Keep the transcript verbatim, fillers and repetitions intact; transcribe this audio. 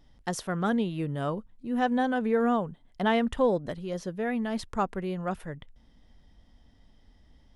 As for money, you know, you have none of your own, and I am told that he has a very nice property in Rufford."